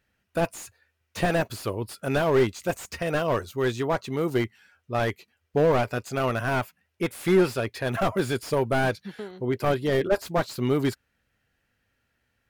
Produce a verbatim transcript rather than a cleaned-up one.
That's ten episodes, an hour each. That's ten hours. Whereas you watch a movie like Borat, that's an hour and a half. It feels like ten hours. It's so bad. But we thought, yeah, let's watch some movies.